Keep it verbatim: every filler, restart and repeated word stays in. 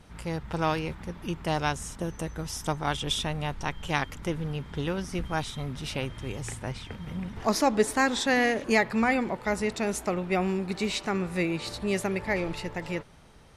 projekt i teraz do tego stowarzyszenia takie Aktywni Plus i właśnie dzisiaj tu jesteśmy. Osoby starsze, jak mają okazję, często lubią gdzieś tam wyjść, nie zamykają się takie.